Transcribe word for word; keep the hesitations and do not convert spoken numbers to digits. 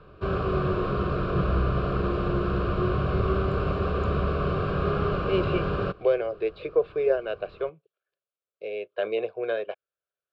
Y sí, bueno, de chico fui a natación, eh, también es una de las